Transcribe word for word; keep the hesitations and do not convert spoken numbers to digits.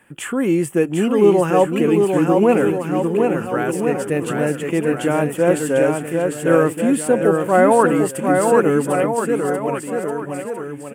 Trees that need Trees a little help getting through the winter. Through the winter. Nebraska Extension Educator John Fesh says there are a few simple priorities to consider when considering